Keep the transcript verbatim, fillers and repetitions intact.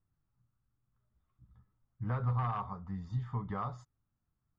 L'Adrar des Ifoghas